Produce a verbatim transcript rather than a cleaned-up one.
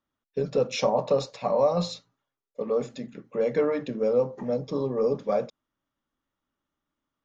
Hinter Charters Towers verläuft die Gregory Developmental Road weiter.